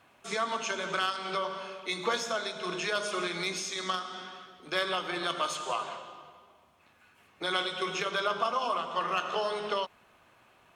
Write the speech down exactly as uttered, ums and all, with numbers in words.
Stiamo celebrando in questa liturgia solennissima della veglia pasquale. Nella liturgia della parola, col racconto